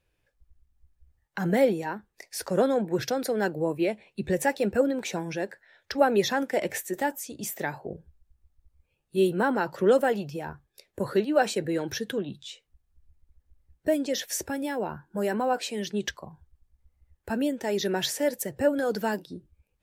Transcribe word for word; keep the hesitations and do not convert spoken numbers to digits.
Amelia, z koroną błyszczącą na głowie i plecakiem pełnym książek, czuła mieszankę ekscytacji i strachu. Jej mama, królowa Lidia, pochyliła się, by ją przytulić. Będziesz wspaniała, moja mała księżniczko. Pamiętaj, że masz serce pełne odwagi